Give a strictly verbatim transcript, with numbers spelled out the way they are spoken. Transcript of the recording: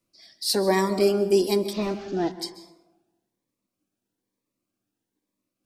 surrounding the encampment.